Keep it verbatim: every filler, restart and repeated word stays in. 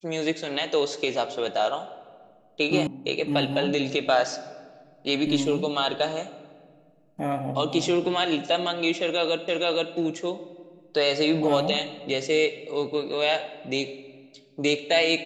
Music सुनना है तो उसके हिसाब से बता रहा हूँ, ठीक है। हम्म एक है पल पल हम्म दिल के पास, ये भी किशोर हम्म कुमार का है। हाँ हाँ और हाँ किशोर कुमार लता मंगेशकर का अगर का अगर पूछो तो ऐसे भी बहुत हाँ हैं, जैसे वो, वो, वो है, देख देखता एक